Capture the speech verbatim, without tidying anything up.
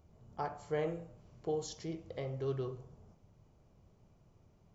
Art Friend Pho Street and Dodo